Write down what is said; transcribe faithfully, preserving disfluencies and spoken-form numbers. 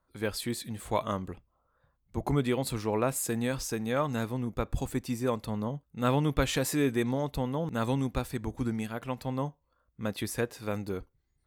versus une foi humble. Beaucoup me diront ce jour-là, « Seigneur, Seigneur, n'avons-nous pas prophétisé en ton nom? N'avons-nous pas chassé des démons en ton nom? N'avons-nous pas fait beaucoup de miracles en ton nom ?» Matthieu sept, vingt-deux.